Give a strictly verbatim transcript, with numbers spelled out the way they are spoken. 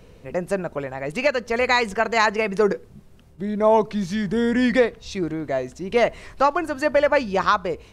Tension नको लेना guys, ठीक है। तो चले गाइस करते हैं आज का एपिसोड बिना किसी देरी के शुरू गाइस, ठीक है। तो अपन सबसे पहले भाई यहाँ पे